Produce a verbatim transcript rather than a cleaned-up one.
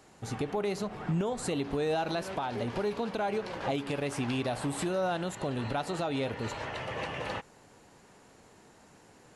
Así que por eso no se le puede dar la espalda y por el contrario hay que recibir a sus ciudadanos con los brazos abiertos.